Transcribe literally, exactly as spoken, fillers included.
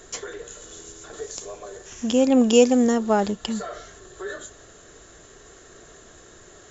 гелим гелим на валике